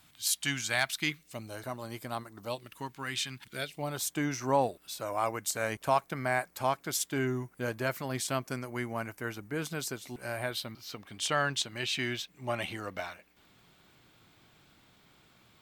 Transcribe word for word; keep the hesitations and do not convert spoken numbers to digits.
Stu Zapsky from the Cumberland Economic Development Corporation. That's one of Stu's roles. So I would say talk to Matt, talk to Stu. Uh, definitely something that we want. If there's a business that uh, has some, some concerns, some issues, want to hear about it.